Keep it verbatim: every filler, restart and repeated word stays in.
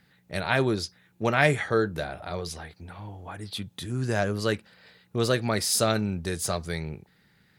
And I was, when I heard that, I was like, no, why did you do that? It was like, it was like my son did something